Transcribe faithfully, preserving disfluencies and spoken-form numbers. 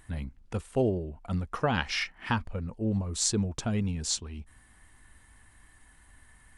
The fall and the crash happen almost simultaneously.